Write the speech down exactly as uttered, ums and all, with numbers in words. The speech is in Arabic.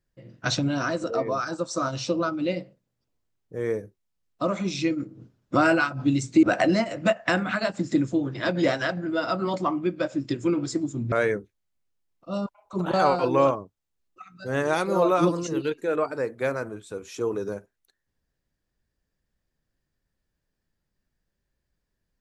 عشان انا عايز ابقى ايه عايز افصل عن الشغل، اعمل ايه؟ ايه اروح الجيم، والعب بلاي ستيشن بقى. لا بقى اهم حاجه اقفل تليفوني قبل، يعني قبل ما قبل ما اطلع من البيت بقفل تليفوني وبسيبه في البيت. ايوه اه ممكن صح بقى الواحد والله. بقى يا عم يقعد والله العظيم يناقش. من غير كده الواحد هيتجنن بسبب الشغل ده.